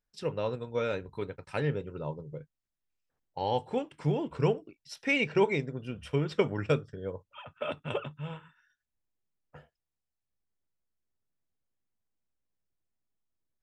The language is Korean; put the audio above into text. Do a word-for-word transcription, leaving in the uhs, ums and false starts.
처럼 나오는 건가요? 아니면 그건 약간 단일 메뉴로 나오는 거예요? 아, 그건 그건 그런 스페인이 그런 게 있는 건 좀 전혀 몰랐네요.